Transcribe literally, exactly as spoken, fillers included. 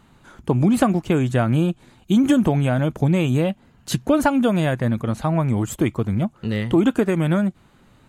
또 문희상 국회의장이 인준 동의안을 본회의에 직권 상정해야 되는 그런 상황이 올 수도 있거든요. 네. 또 이렇게 되면은